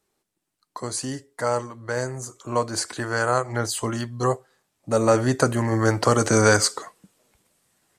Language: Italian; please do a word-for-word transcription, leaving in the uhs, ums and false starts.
Così Carl Benz lo descriverà nel suo libro "Dalla vita di un inventore tedesco".